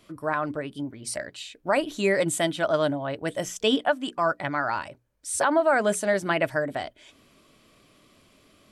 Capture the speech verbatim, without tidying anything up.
groundbreaking research right here in Central Illinois with a state-of-the-art M R I. Some of our listeners might have heard of it.